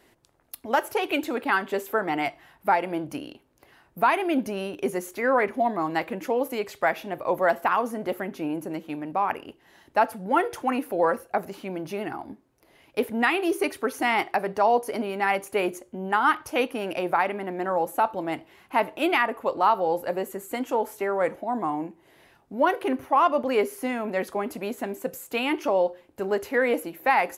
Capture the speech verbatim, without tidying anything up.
Let's take into account just for a minute vitamin D. Vitamin D is a steroid hormone that controls the expression of over a thousand different genes in the human body. That's one twenty-fourth of the human genome. If ninety-six percent of adults in the United States not taking a vitamin and mineral supplement have inadequate levels of this essential steroid hormone, one can probably assume there's going to be some substantial deleterious effects